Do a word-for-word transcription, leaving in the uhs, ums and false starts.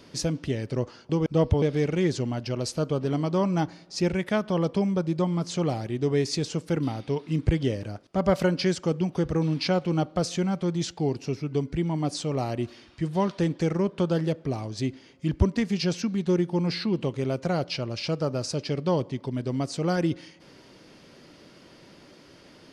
San Pietro, dove dopo aver reso omaggio alla statua della Madonna si è recato alla tomba di Don Mazzolari, dove si è soffermato in preghiera. Papa Francesco ha dunque pronunciato un appassionato discorso su Don Primo Mazzolari, più volte interrotto dagli applausi. Il pontefice ha subito riconosciuto che la traccia lasciata da sacerdoti come Don Mazzolari